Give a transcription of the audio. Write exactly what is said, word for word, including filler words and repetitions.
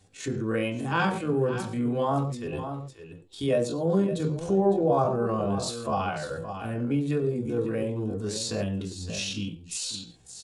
should rain afterwards be wanted, he has only to pour water on his fire, and immediately the rain will descend in sheets.